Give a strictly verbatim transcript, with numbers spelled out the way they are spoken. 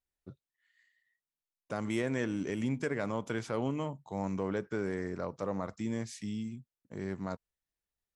También el, el Inter ganó tres a uno con doblete de Lautaro Martínez y eh,